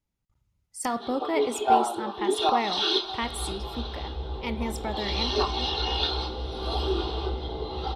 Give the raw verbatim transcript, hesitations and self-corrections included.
Salpoca is based on Pasquale "Patsy" Fuca and his brother Anthony.